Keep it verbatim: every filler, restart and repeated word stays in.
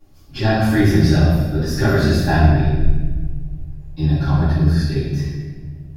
Jack frees himself but discovers his family in a comatose state.